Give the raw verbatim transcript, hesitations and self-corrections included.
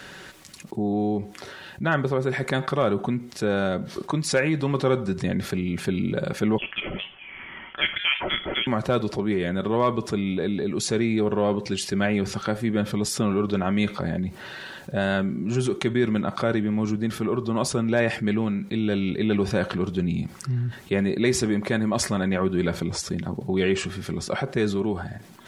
ونعم بطبيعة الحال كان قرار، وكنت كنت سعيد ومتردد يعني في في في الوقت معتاد وطبيعي. يعني الروابط الأسرية والروابط الاجتماعية والثقافية بين فلسطين والأردن عميقة. يعني جزء كبير من أقاربي موجودين في الأردن أصلا لا يحملون إلا إلا الوثائق الأردنية، يعني ليس بإمكانهم أصلا أن يعودوا إلى فلسطين أو يعيشوا في فلسطين أو حتى يزوروها يعني.